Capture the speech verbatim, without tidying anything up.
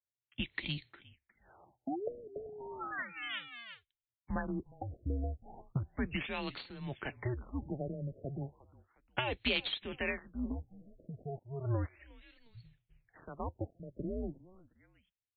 и крик. Мари побежала к своему коттеджу, говоря на ходу: «Опять что-то разбилось!» Сова посмотрела